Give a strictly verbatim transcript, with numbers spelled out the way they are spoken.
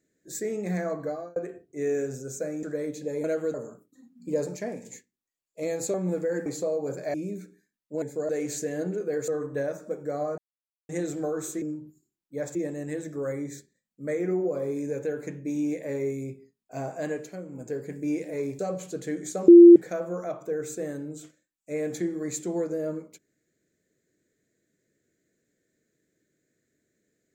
seeing how God is the same yesterday, today, whenever, ever. He doesn't change. And some of the very we saw with Eve, when for they sinned, they served death, but God, in His mercy, yesterday, and in His grace, made a way that there could be a uh, an atonement, there could be a substitute, something to cover up their sins and to restore them to